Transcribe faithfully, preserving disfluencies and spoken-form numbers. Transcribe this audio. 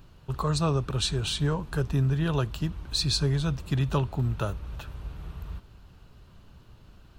El cost de depreciació que tindria l'equip si s'hagués adquirit al comptat.